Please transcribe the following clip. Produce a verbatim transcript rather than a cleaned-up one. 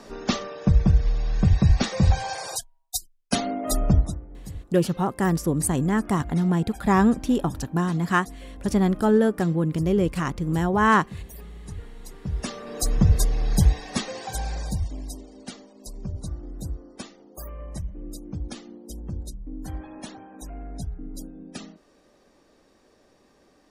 โดยเฉพาะการสวมใส่หน้ากากอนามัยทุกครั้งที่ออกจากบ้านนะคะเพราะฉะนั้นก็เลิกกังวลกันได้เลยค่ะถึงแม้ว่า